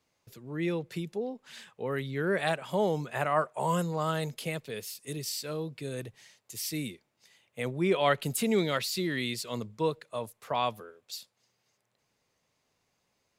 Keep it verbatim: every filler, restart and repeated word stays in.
real people, or you're at home at our online campus. It is so good to see you. And we are continuing our series on the book of Proverbs.